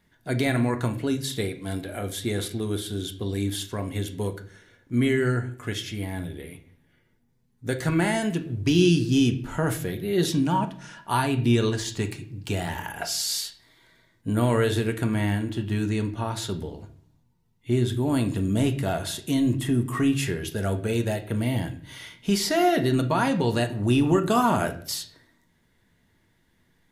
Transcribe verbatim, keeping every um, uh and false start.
Again, a more complete statement of C S Lewis's beliefs from his book, Mere Christianity. The command, be ye perfect, is not idealistic gas, nor is it a command to do the impossible. He is going to make us into creatures that obey that command. He said in the Bible that we were gods.